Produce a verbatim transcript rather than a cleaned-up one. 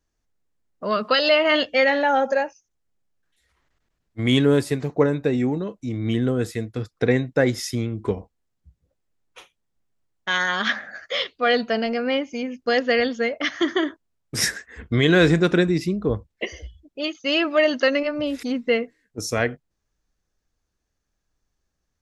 O- ¿Cuáles eran, eran las otras? mil novecientos cuarenta y uno y mil novecientos treinta y cinco. Ah, por el tono que me decís, puede ser el C. mil novecientos treinta y cinco. Y sí, por el tono que me dijiste. Exacto.